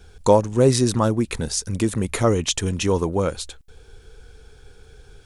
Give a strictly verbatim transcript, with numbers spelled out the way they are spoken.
God raises my weakness and gives me courage to endure the worst.